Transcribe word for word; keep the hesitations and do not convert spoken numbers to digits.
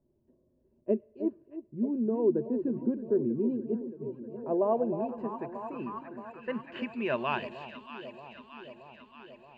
And if you know that this is good for me, meaning it's allowing me to succeed, then keep me alive.